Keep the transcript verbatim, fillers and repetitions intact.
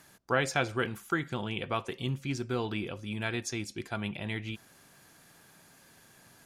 Bryce has written frequently about the infeasibility of the United States becoming energy